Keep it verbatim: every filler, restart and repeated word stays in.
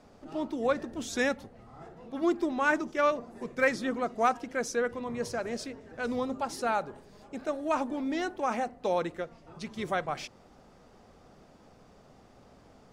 um vírgula oito por cento. Por muito mais do que o, o três vírgula quatro por cento que cresceu a economia cearense é, no ano passado. Então, o argumento, a retórica de que vai baixar